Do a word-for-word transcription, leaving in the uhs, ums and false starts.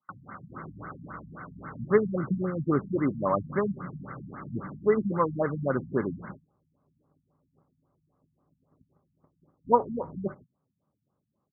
Springs are coming into a city, though. I think the springs are arriving at a city. Well, well,